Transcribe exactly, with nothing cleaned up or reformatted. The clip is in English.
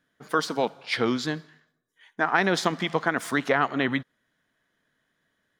First of all, chosen. Now, I know some people kind of freak out when they read